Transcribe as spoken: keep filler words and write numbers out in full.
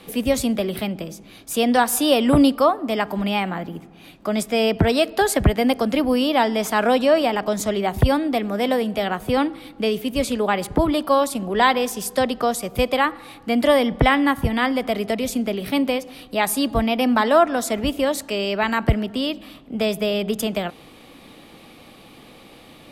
edificios inteligentes, siendo así el único de la Comunidad de Madrid. Con este proyecto se pretende contribuir al desarrollo y a la consolidación del modelo de integración de edificios y lugares públicos, singulares, históricos, etcétera, dentro del Plan Nacional de Territorios Inteligentes y así poner en valor los servicios que van a permitir desde dicha integración.